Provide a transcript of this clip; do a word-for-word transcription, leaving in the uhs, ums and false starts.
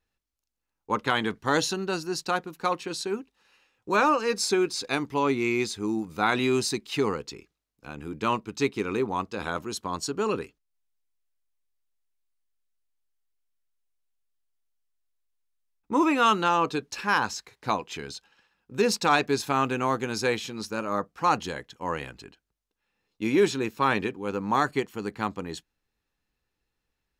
What kind of person does this type of culture suit? Well, it suits employees who value security and who don't particularly want to have responsibility. Moving on now to task cultures. This type is found in organizations that are project-oriented. You usually find it where the market for the company's